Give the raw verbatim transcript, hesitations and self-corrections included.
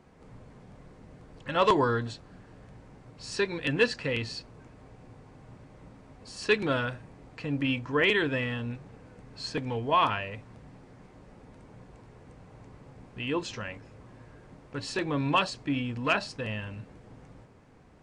In other words, sigma, in this case, sigma can be greater than sigma y, the yield strength, but sigma must be less than